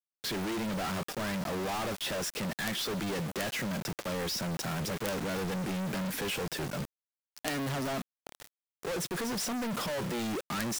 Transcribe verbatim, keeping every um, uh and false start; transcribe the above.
reading about how playing a lot of chess can actually be a detriment to players sometimes, like rather than being beneficial to them. And how's that? Well, it's because of something called the Einstein